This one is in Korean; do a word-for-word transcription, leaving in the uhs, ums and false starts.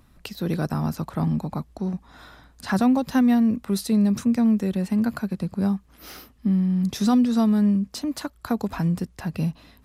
바퀴 소리가 나와서 그런 것 같고, 자전거 타면 볼 수 있는 풍경들을 생각하게 되고요. 음, 주섬주섬은 침착하고 반듯하게